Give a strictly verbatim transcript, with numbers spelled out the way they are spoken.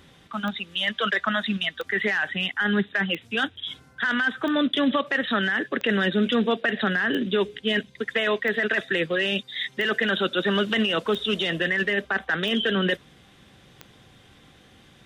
reconocimiento, un reconocimiento que se hace a nuestra gestión, jamás como un triunfo personal, porque no es un triunfo personal. Yo creo que es el reflejo de, de lo que nosotros hemos venido construyendo en el departamento, en un departamento